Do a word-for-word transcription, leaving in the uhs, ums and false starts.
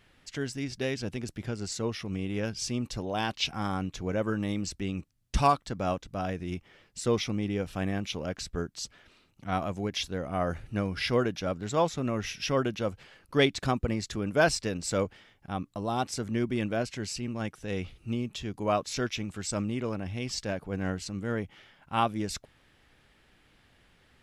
these days, I think it's because of social media, seem to latch on to whatever name's being talked about by the social media financial experts, uh, of which there are no shortage of. There's also no sh- shortage of great companies to invest in. So um, lots of newbie investors seem like they need to go out searching for some needle in a haystack when there are some very obvious